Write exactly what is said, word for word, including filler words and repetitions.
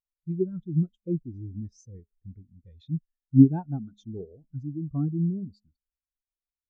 He's without as much faith as is necessary for complete negation, and without that much law as is implied in lawlessness.